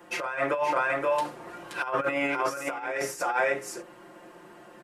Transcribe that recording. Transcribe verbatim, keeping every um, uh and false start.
triangle, triangle, how many, how many sides, sides,